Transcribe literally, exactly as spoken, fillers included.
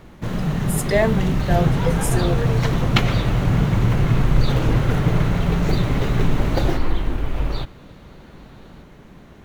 Stanley felt exhilarated.